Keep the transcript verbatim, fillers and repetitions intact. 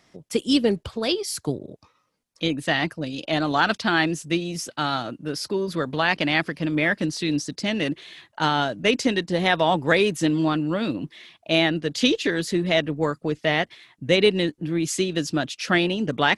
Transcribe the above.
to even play school. Exactly. And a lot of times these, uh, the schools where Black and African-American students attended, uh, they tended to have all grades in one room. And the teachers who had to work with that, they didn't receive as much training. The Black